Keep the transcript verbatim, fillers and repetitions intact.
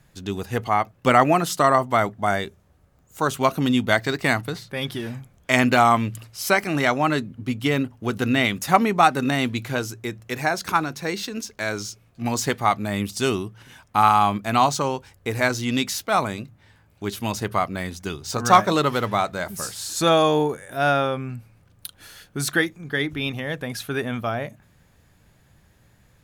to do with hip-hop. But I want to start off by, by first welcoming you back to the campus. Thank you. And um, secondly, I want to begin with the name. Tell me about the name because it, it has connotations, as most hip-hop names do, um, and also it has unique spelling, which most hip-hop names do. So talk right. a little bit about that first. So um, it was great, great being here. Thanks for the invite.